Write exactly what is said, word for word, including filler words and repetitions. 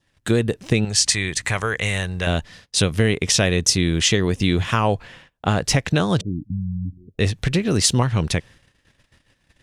good things to, to cover. And uh, so very excited to share with you how uh, technology, particularly smart home tech,